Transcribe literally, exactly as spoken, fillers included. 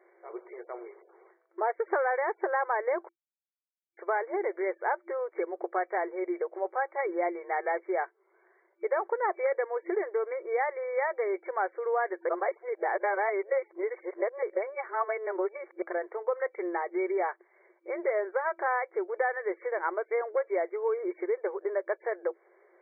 abin ya samu yi. Masu saurari assalamu alaikum. Tuba alheri Grace Abdu ce muku fata alheri da kuma fata iyali na lafiya. Idan kuna fiye da mu shirin domin iyali ya gayyaci masu ruwa da tsamaki da aka raye da idan ya hamai na da karantun gwamnatin Najeriya. Inda yanzu haka ake gudanar da shirin a matsayin gwaji a jihohi ishirin da hudu na ƙasar da